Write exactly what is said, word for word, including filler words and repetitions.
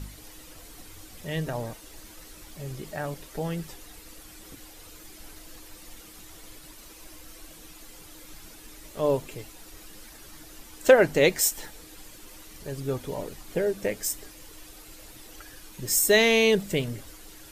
and our and the out point. Okay, third text. Let's go to our third text. The same thing.